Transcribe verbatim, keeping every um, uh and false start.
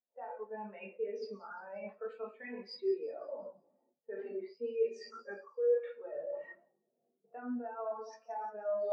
that we're going to make is my personal training studio. So if you see it's equipped with dumbbells, cowbells,